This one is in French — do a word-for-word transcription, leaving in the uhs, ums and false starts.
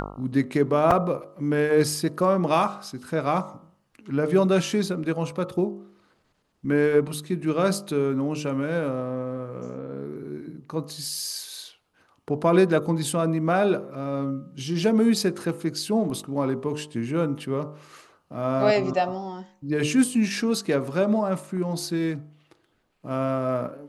ou des kebabs, mais c'est quand même rare, c'est très rare. La viande hachée, ça me dérange pas trop, mais pour ce qui est du reste, euh, non, jamais. Euh, quand il s- pour parler de la condition animale, euh, j'ai jamais eu cette réflexion, parce que bon, à l'époque, j'étais jeune, tu vois. Euh, Ouais, évidemment, ouais. il y a juste une chose qui a vraiment influencé euh,